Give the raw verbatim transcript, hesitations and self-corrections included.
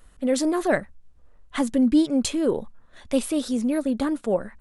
And there's another. Has been beaten too. They say he's nearly done for.